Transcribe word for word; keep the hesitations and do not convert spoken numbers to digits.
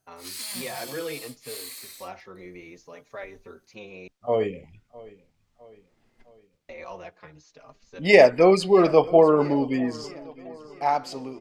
Um, yeah, I'm really into the slasher movies like Friday the thirteenth. Oh yeah. Oh yeah. Oh yeah. Oh yeah. All that kind of stuff. So, yeah, those were yeah, the horror movies. Horror movies. Absolutely.